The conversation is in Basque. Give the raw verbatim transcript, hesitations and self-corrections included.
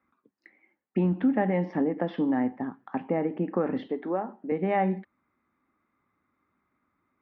Pinturaren zaletasuna eta artearekiko errespetua bere aitona izan zen.